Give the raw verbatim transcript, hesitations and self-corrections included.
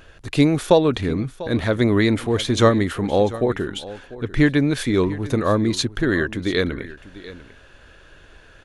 The king followed him, and having reinforced his army from all quarters, appeared in the field with an army superior to the enemy.